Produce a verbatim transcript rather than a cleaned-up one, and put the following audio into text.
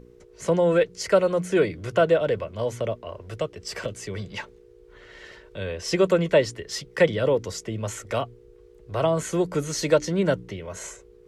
その上力の強い豚であればなおさら、あ、豚って力強いんや、えー、仕事に対してしっかりやろうとしていますがバランスを崩しがちになっています。